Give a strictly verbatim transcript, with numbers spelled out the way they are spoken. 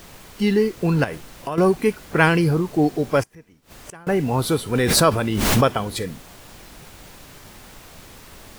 तीले उनलाई अलौकिक प्राणीहरूको उपस्थिति चाँडै महसुस हुनेछ भनी बताउँछिन्।